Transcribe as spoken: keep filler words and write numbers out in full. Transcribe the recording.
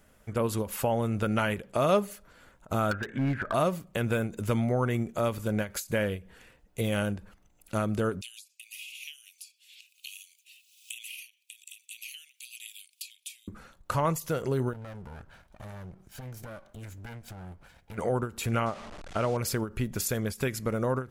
those who have fallen the night of, uh, the eve of, and then the morning of the next day. And um, there, there's inherent, um, inherent ability to, to constantly remember um, things that you've been through in order to not, I don't want to say repeat the same mistakes, but in order